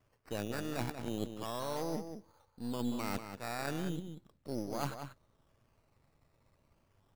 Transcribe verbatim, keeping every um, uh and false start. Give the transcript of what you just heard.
janganlah engkau memakan buah